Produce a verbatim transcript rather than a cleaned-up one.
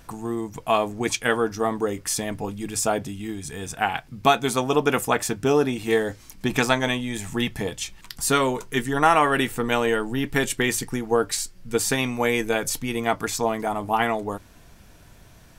groove of whichever drum break sample you decide to use is at. But there's a little bit of flexibility here because I'm going to use repitch. So if you're not already familiar, repitch basically works the same way that speeding up or slowing down a vinyl works.